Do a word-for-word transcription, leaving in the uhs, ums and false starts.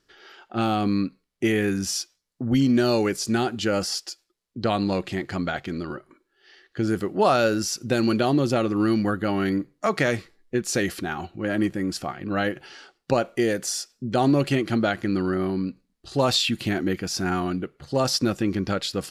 um, is we know it's not just Don Lowe can't come back in the room. Because if it was, then when Don Lowe's out of the room, we're going, okay, it's safe now. Anything's fine, right? But it's Don Lowe can't come back in the room, plus you can't make a sound, plus nothing can touch the